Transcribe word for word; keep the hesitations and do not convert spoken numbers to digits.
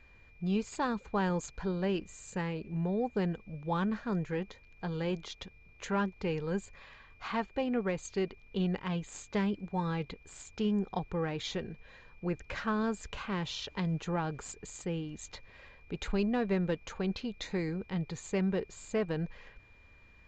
New South Wales police say more than one hundred alleged drug dealers have been arrested in a statewide sting operation, with cars, cash and drugs seized. Between November twenty-two and December seventh,